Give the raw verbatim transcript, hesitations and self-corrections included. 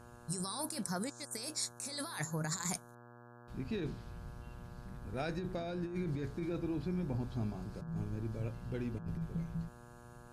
युवाओं के भविष्य से खिलवाड़ हो रहा है। देखिए, राज्यपाल जी के व्यक्तिगत रूप से मैं बहुत सम्मान करता हूँ, मेरी बड़ा, बड़ी बहन की तरह।